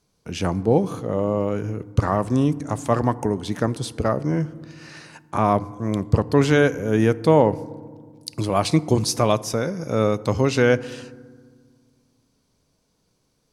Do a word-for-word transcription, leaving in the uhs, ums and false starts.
Žamboch, právník a farmakolog, říkám to správně? A protože je to zvláštní konstelace toho, že